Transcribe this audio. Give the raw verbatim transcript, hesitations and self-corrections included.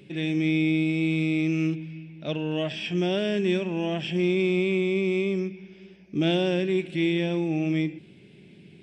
الرحمن الرحيم مالك يوم الدين